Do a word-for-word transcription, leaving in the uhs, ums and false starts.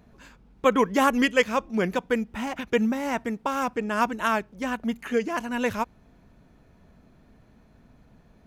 ประดุจญาติมิตรเลยครับเหมือนกับเป็นแพะเป็นแม่เป็นป้าเป็นน้าเป็นอาญาติมิตรเครือญาติทั้งนั้นเลยครับ